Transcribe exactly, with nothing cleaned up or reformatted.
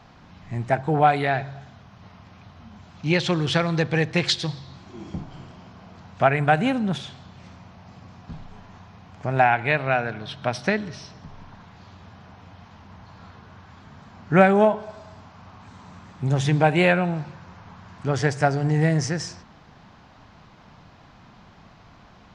en Tacubaya, y eso lo usaron de pretexto para invadirnos con la guerra de los pasteles. Luego nos invadieron los estadounidenses